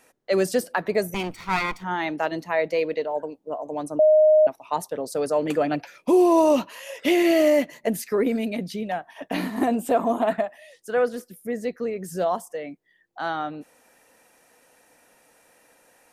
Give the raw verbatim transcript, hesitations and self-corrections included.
it was just because the entire time, that entire day, we did all the all the ones on of the hospital. So it was all me going like, oh, yeah, and screaming at Gina. And so, uh, so that was just physically exhausting. Um,